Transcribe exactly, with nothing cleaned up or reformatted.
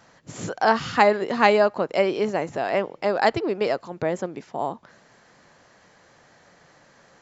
a high higher quality and it is nicer and and I think we made a comparison before